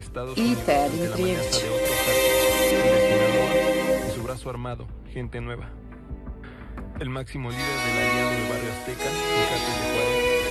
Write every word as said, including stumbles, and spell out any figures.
Estados Unidos ante la amenaza de otro cártel de Sinaloa y su brazo armado, Gente Nueva. El máximo líder del aliado de Barrio Azteca, el cártel de Juárez,